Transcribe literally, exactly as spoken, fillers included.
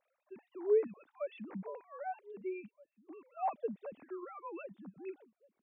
The story was questionable morality, but often centered around alleged abuse.